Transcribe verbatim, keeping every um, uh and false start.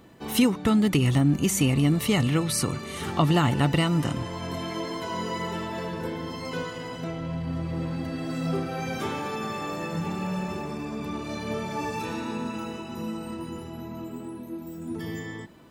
Fjortonde delen i serien Fjällrosor av Laila Bränden.